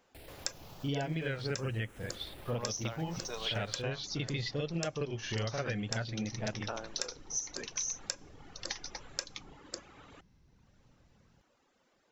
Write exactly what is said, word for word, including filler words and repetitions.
Hi ha milers de projectes, prototipus, xarxes i fins i tot una producció acadèmica significativa.